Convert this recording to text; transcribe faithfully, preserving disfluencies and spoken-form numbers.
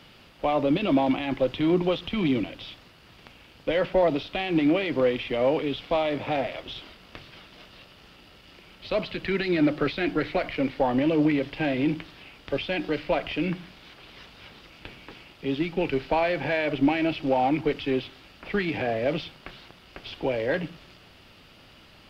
while the minimum amplitude was two units. Therefore, the standing wave ratio is five halves. Substituting in the percent reflection formula, we obtain percent reflection is equal to five halves minus one, which is three halves squared,